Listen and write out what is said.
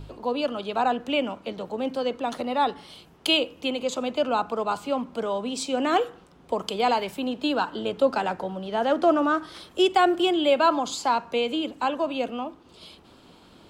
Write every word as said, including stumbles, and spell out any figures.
Gobierno llevar al Pleno el documento de Plan General, que tiene que someterlo a aprobación provisional, porque ya la definitiva le toca a la comunidad autónoma, y también le vamos a pedir al Gobierno